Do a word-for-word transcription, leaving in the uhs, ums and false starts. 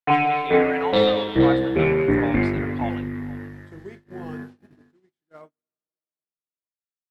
here, and also watch the number of frogs that are calling. So week one, two weeks ago,